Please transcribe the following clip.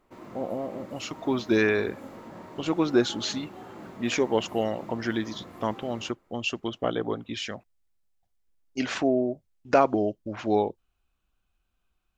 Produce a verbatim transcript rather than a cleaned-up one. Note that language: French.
on, on- on se cause des, on se cause des soucis, bien sûr, parce qu'on, comme je l'ai dit tout- tantôt, on ne se, on ne se pose pas les bonnes questions. Il faut d'abord pouvoir